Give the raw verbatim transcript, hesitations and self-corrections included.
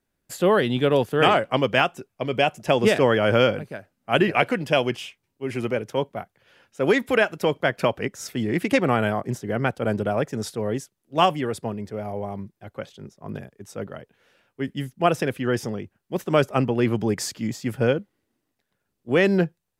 story and you got all three. No, I'm about to. I'm about to tell the yeah. story I heard. Okay. I did. I couldn't tell which which was about a talkback. So we've put out the talkback topics for you. If you keep an eye on our Instagram, matt dot and dot alex in the stories, love you responding to our um our questions on there. It's so great. We, you might have seen a few recently. What's the most unbelievable excuse you've heard? When